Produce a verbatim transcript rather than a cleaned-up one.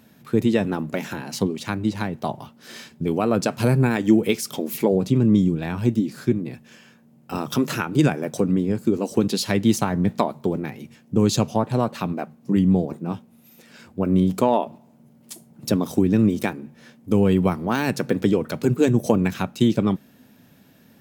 เพื่อที่จะนำไปหาโซลูชันที่ใช่ต่อหรือว่าเราจะพัฒนา ยู เอ็กซ์ ของ Flow ที่มันมีอยู่แล้วให้ดีขึ้นเนี่ยคำถามที่หลายๆคนมีก็คือเราควรจะใช้ดีไซน์เมธอดตัวไหนโดยเฉพาะถ้าเราทำแบบรีโมทเนาะวันนี้ก็จะมาคุยเรื่องนี้กันโดยหวังว่าจะเป็นประโยชน์กับเพื่อนๆทุกคนนะครับที่กำลัง